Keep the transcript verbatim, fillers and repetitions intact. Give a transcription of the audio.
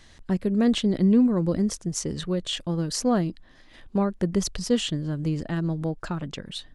I could mention innumerable instances which, although slight, mark the dispositions of these admirable cottagers.